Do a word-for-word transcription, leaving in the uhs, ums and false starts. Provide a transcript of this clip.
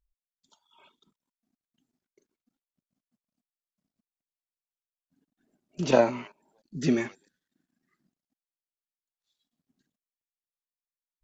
Ya, dime.